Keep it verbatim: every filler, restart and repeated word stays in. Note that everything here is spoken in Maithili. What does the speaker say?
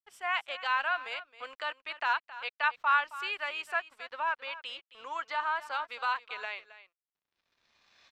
सए एगारह में हुनकर पिता एकटा फारसी रईसक विधवा बेटी नूरजहां सँ विवाह केलनि।